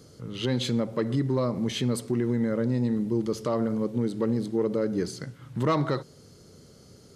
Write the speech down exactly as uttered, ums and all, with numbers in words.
Женщина погибла, мужчина с пулевыми ранениями был доставлен в одну из больниц города Одессы. В рамках